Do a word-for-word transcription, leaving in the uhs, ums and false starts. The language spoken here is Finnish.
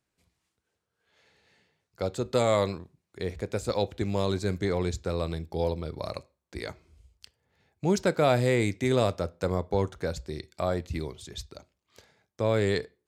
Katsotaan, ehkä tässä optimaalisempi olisi tällainen kolme varttia. Muistakaa hei tilata tämä podcasti iTunesista. Toi